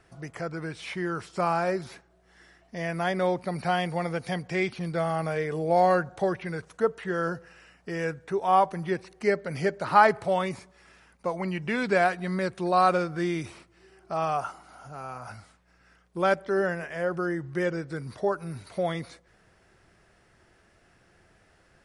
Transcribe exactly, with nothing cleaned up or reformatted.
because of its sheer size. And I know sometimes one of the temptations on a large portion of Scripture is to often just skip and hit the high points. But when you do that, you miss a lot of the uh, uh, letter and every bit of important points